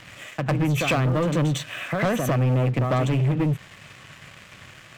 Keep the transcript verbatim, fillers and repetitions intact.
had been strangled and her semi-naked body had been